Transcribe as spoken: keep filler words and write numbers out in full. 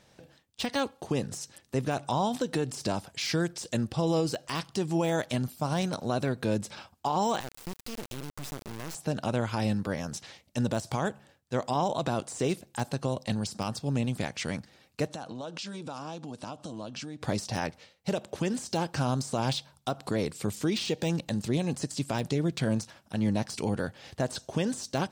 Check out Quince. They've got all the good stuff, shirts and polos, activewear, and fine leather goods, all at fifty to eighty percent less than other high-end brands. And the best part? They're all about safe, ethical, and responsible manufacturing. Get that luxury vibe without the luxury price tag. Hit up quince.com slash upgrade for free shipping and three sixty-five day returns on your next order. That's quince.com